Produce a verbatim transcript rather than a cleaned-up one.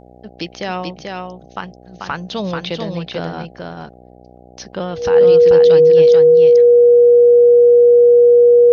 比较比较繁繁重，我觉得那个那个这个法律这个专业专业。